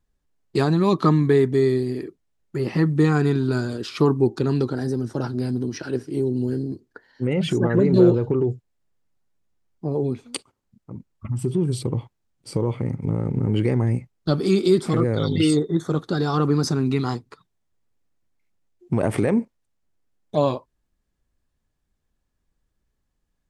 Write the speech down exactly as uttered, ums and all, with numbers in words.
يعني اللي هو كان بي بي بيحب يعني ال- الشرب والكلام ده، كان عايز يعمل فرح جامد ومش عارف ايه، والمهم ماشي، بس الحاجات وبعدين بقى ده ده كله اقول. ما حسيتوش الصراحة. الصراحة يعني ما, ما مش جاي معايا. طب ايه ايه اتفرجت حاجة عليه، مش ايه اتفرجت عليه عربي مثلا جه معاك؟ أفلام. اه.